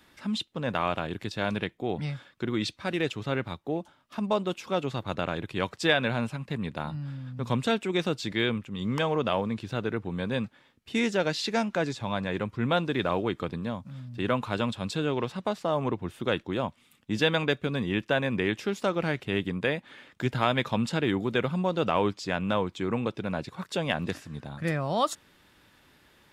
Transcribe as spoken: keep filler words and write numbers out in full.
삼십 분에 나와라 이렇게 제안을 했고 예. 그리고 이십팔 일에 조사를 받고 한 번 더 추가 조사 받아라 이렇게 역제안을 한 상태입니다. 음. 검찰 쪽에서 지금 좀 익명으로 나오는 기사들을 보면은 피의자가 시간까지 정하냐 이런 불만들이 나오고 있거든요. 음. 이런 과정 전체적으로 사파 싸움으로 볼 수가 있고요. 이재명 대표는 일단은 내일 출석을 할 계획인데 그 다음에 검찰의 요구대로 한 번 더 나올지 안 나올지 이런 것들은 아직 확정이 안 됐습니다. 그래요.